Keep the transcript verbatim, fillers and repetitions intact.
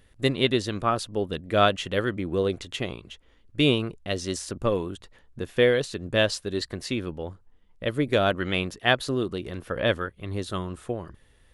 then it is impossible that God should ever be willing to change. Being, as is supposed, the fairest and best that is conceivable, every God remains absolutely and forever in his own form.